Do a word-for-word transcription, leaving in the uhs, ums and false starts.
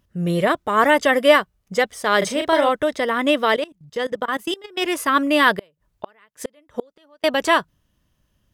मेरा पारा चढ़ गया जब साझे पर ऑटो चलाने वाले जल्दबाजी में मेरे सामने आ गए और ऐक्सीडेंट होते होते बचा।